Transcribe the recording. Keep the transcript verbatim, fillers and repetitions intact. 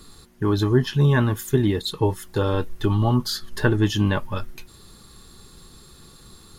It was originally an affiliate of the DuMont Television Network.